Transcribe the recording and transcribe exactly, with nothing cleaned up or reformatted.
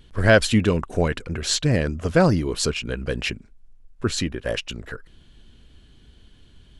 "Perhaps you don't quite understand the value of such an invention," proceeded Ashton-Kirk.